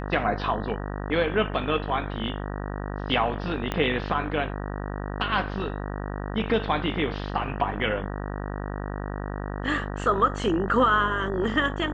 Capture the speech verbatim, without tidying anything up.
这样来操作。因为日本的团体小字你可以三个人，大字一个团体可以有三百个人。什么情况？这样